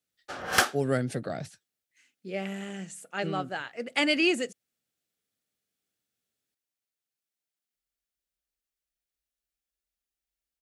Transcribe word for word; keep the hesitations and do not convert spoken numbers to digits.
or room for growth. Yes, I mm. love that. And it is, it's